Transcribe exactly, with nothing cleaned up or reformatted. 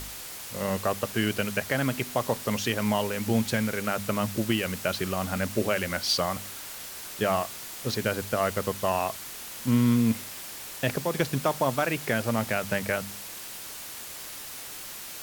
kautta pyytänyt, ehkä enemmänkin pakottanut siihen malliin Boone Jennerin näyttämään kuvia, mitä sillä on hänen puhelimessaan. Ja sitä sitten aika tota, mm, ehkä podcastin tapaan värikkään sanakäänteen